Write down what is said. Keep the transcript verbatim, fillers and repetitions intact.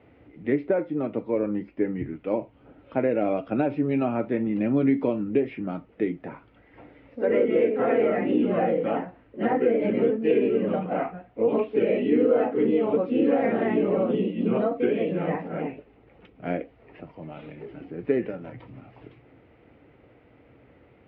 弟子たちのところに来てみると、彼らは悲しみの果てに眠り込んでしまっていた。それで彼らに言われた。なぜ眠っているのか。起きて誘惑に陥らないように祈っていなさい。はい、そこまでにさせていただきます。